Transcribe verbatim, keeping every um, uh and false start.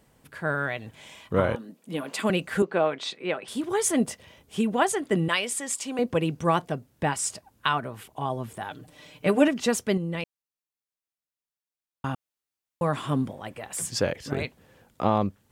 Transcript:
Kerr and right. um, you know Tony Kukoc. You know he wasn't he wasn't the nicest teammate, but he brought the best out of all of them. It would have just been nice, uh, more humble, I guess. Exactly. Right. Um,